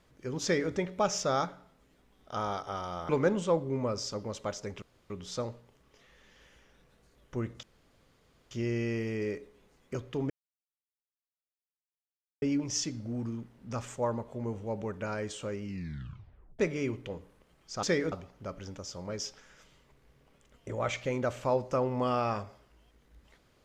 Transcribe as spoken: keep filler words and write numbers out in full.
Eu não sei, eu tenho que passar a, a pelo menos algumas, algumas partes da introdução, porque eu tô meio inseguro da forma como eu vou abordar isso aí. Peguei o tom, sabe? Sei, eu sabe, da apresentação, mas eu acho que ainda falta uma